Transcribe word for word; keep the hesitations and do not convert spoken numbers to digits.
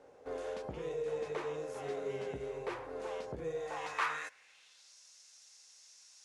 Busy, busy.